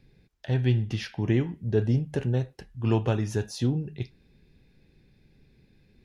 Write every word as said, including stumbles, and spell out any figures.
Eu vegn discurriu dad internet, globalisaziun e